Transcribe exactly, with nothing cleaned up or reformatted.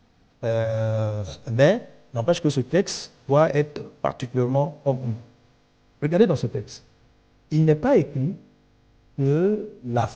Euh, mais n'empêche que ce texte doit être particulièrement compris. Regardez dans ce texte. Il n'est pas écrit que la